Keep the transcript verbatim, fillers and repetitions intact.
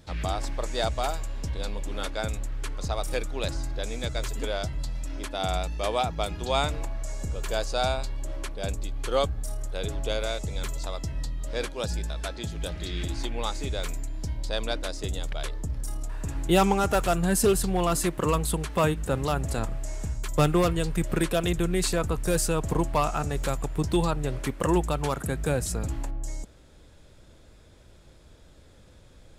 Apa, seperti apa dengan menggunakan pesawat Hercules, dan ini akan segera kita bawa bantuan ke Gaza dan di drop dari udara dengan pesawat Hercules kita. Tadi sudah disimulasi dan saya melihat hasilnya baik. Ia mengatakan hasil simulasi berlangsung baik dan lancar. Bantuan yang diberikan Indonesia ke Gaza berupa aneka kebutuhan yang diperlukan warga Gaza.